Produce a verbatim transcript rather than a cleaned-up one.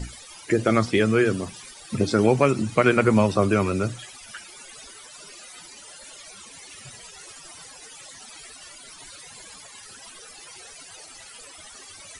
qué están haciendo y demás. El segundo par, par es la que más usa últimamente.